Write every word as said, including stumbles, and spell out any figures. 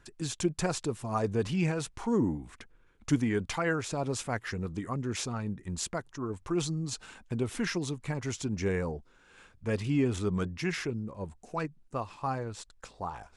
is to testify that he has proved, to the entire satisfaction of the undersigned Inspector of Prisons and officials of Canterstone Jail, that he is a magician of quite the highest class.